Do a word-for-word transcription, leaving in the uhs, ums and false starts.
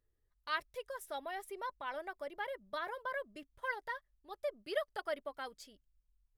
ଆର୍ଥିକ ସମୟସୀମା ପାଳନ କରିବାରେ ବାରମ୍ବାର ବିଫଳତା ମୋତେ ବିରକ୍ତ କରିପକାଉଛି।